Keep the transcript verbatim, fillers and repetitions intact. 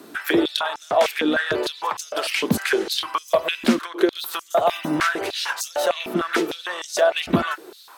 Wie ich eine aufgeleierte Mutter des Schutzkind. Bewaffnete Gucke bis zum Namen Mike. Solche Aufnahmen würde ich ja nicht machen.